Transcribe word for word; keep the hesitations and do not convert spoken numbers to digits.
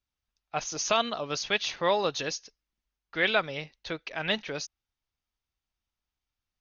As the son of a Swiss horologist, Guillaume took an interest